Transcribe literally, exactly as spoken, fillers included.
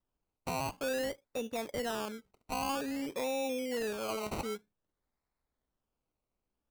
A E en plan eran A I O U algo así.